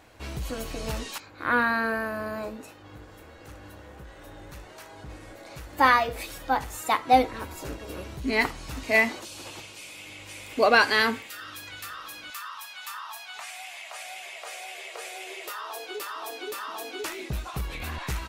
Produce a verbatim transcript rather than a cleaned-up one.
something and five spots that don't have something in. Yeah, okay. What about now?